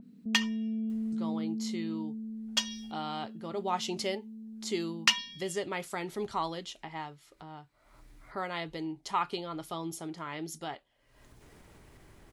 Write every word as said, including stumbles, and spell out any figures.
Going to uh, go to Washington to visit my friend from college. I have, uh, her and I have been talking on the phone sometimes, but